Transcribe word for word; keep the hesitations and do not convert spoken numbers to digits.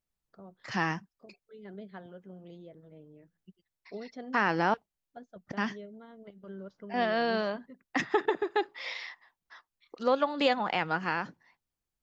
ก็ค่ะก็ไม่งั้นไม่ทันรถโรงเรียนอะไรอย่างเงี้ยโอ้ยฉันค่ะแล้วประสบการณ์เยอะคะมากเลยบนรถโรเอองเรียน เออ รถโรงเรียนของแอมนะคะ